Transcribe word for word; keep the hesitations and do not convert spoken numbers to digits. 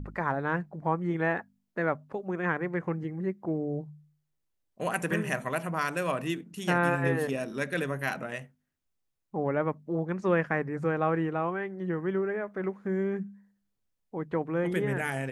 ประกาศแล้วนะกูพร้อมยิงแล้วแต่แบบพวกมึงต่างหากที่เป็นคนยิงไม่ใช่กูโอ้อาจจะเป็นแผนของรัฐบาลด้วยเปล่าที่ที่ใชอยากยิงนิวเคลียร์่แล้วก็เลยประกาศไว้โอ้แล้วแบบอูกันซวยใครดีซวยเราดีเราแม่งอยู่ไม่รู้แล้วก็ไปลุกฮือโอ้จบเลยก็เป็นเงี้ยไปได้นะ